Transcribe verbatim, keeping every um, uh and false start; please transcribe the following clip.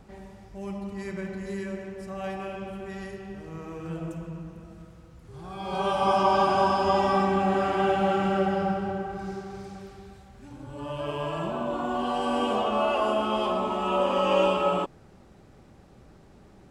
und gebe dir seinen Frieden.